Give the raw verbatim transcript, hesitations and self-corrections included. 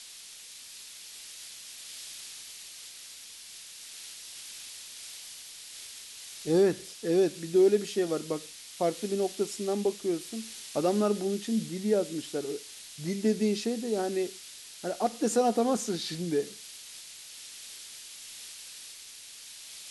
Evet, evet. Bir de öyle bir şey var. Bak, farklı bir noktasından bakıyorsun. Adamlar bunun için dil yazmışlar. Ö- Dil dediğin şey de yani hani at desen atamazsın şimdi.